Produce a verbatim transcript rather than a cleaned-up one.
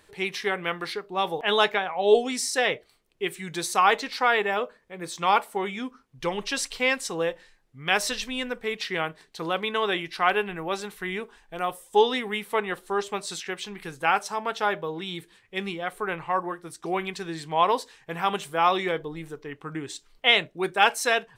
Patreon membership level. And like I always say, if you decide to try it out and it's not for you, don't just cancel it. Message me in the Patreon to let me know that you tried it and it wasn't for you, and I'll fully refund your first month subscription, because that's how much I believe in the effort and hard work that's going into these models and how much value I believe that they produce. And with that said,